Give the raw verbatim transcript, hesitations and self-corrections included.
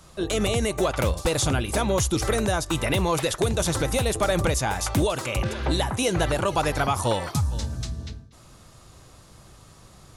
eme ene cuatro. Personalizamos tus prendas y tenemos descuentos especiales para empresas. Work It, la tienda de ropa de trabajo.